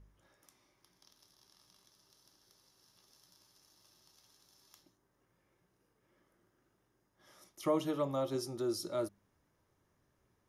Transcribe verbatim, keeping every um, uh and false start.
Throat hit on that isn't as, as